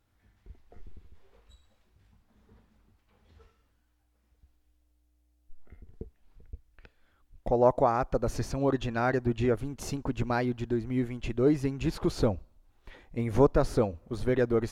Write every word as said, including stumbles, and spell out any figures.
Coloco a ata da sessão ordinária do dia vinte e cinco de maio de dois mil e vinte e dois em discussão. Em votação, os vereadores